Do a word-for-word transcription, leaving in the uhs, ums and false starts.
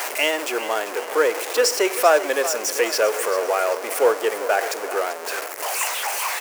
and your mind a break, just take five minutes and space out for a while before getting back to the grind.